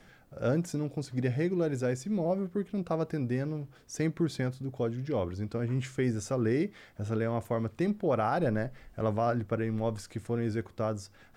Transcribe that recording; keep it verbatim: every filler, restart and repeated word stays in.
Antes não conseguiria regularizar esse imóvel porque não estava atendendo cem por cento do Código de Obras. Então a gente fez essa lei, essa lei é uma forma temporária, né? Ela vale para imóveis que foram executados